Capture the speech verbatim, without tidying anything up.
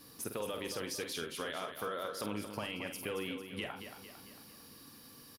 It's the Philadelphia seventy-sixers, right? Uh, for uh, someone who's playing against Philly, yeah.